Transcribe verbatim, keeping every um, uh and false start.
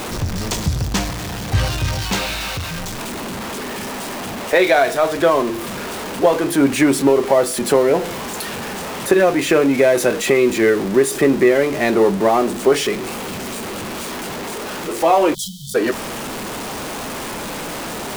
Hey guys, how's it going? Welcome to a Juice Motor Parts tutorial. Today I'll be showing you guys how to change your wrist pin bearing and or bronze bushing. The following that you're